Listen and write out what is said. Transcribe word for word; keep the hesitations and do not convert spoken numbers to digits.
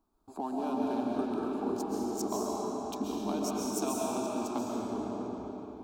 California and Vancouver forces are to the west and southwest respectively.